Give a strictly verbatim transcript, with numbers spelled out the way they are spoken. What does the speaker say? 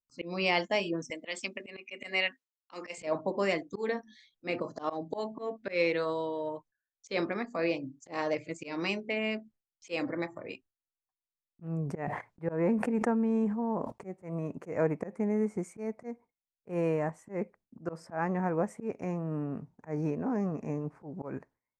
Soy muy alta y un central siempre tiene que tener, aunque sea un poco de altura, me costaba un poco, pero siempre me fue bien. O sea, defensivamente siempre me fue bien. Mm, Ya, yo había inscrito a mi hijo que, tenía, que ahorita tiene diecisiete, eh, hace dos años, algo así, en allí, ¿no? En, en fútbol.